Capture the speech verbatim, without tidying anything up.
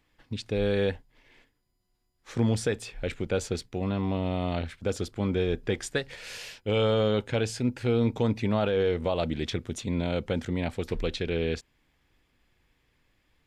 niște frumuseți, aș putea să spunem, aș putea să spun de texte, care sunt în continuare valabile, cel puțin pentru mine a fost o plăcere.